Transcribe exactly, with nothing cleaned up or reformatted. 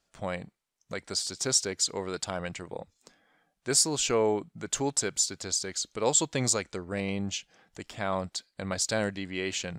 point, like the statistics over the time interval. This will show the tooltip statistics, but also things like the range, the count, and my standard deviation